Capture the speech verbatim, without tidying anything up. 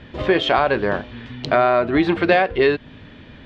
fish out of there. Uh, the reason for that is